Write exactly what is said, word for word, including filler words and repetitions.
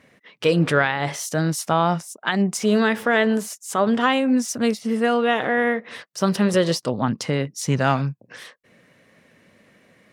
getting dressed and stuff. And seeing my friends sometimes makes me feel better. Sometimes I just don't want to see them.